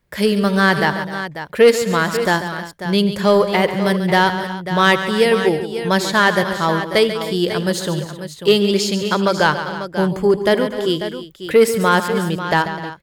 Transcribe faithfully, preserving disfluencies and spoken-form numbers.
ꯈꯩꯃꯉꯥꯗ ꯈ꯭ꯔꯤꯁꯃꯥꯁꯇ ꯅꯤꯡꯊꯧ ꯑꯦꯗꯃꯟꯗ ꯃꯥꯔꯇꯤꯌꯔꯕꯨ ꯃꯁꯥꯗ ꯊꯥꯎ ꯇꯩꯈꯤ ꯑꯃꯁꯨꯡ ꯏꯪ ꯂꯤꯁꯤꯡ ꯑꯃꯒ ꯍꯨꯝꯐꯨꯇꯔꯨꯛꯀꯤ ꯈ꯭ꯔꯤꯁꯃꯥꯁ ꯅꯨꯃꯤꯠꯇ